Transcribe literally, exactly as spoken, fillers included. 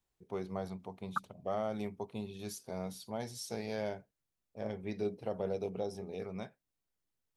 depois mais um pouquinho de trabalho e um pouquinho de descanso. Mas isso aí é, é a vida do trabalhador brasileiro, né?